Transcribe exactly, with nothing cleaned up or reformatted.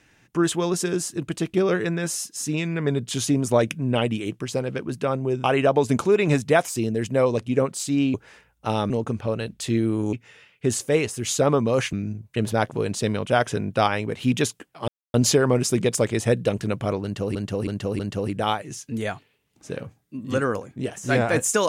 Bruce Willis is in particular in this scene. I mean, it just seems like ninety-eight percent of it was done with body doubles, including his death scene. There's no, like, you don't see um, no component to his face. There's some emotion, James McAvoy and Samuel Jackson dying, but he just unceremoniously gets like his head dunked in a puddle until he, until he, until he, until he dies. Yeah. So literally. Yes. Like, yeah. That's still